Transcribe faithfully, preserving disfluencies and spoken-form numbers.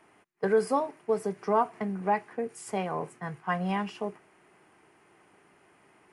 The result was a drop in record sales and financial performance.